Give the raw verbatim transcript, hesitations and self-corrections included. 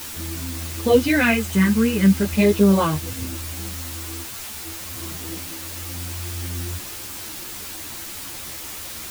Close your eyes gently and prepare to relax.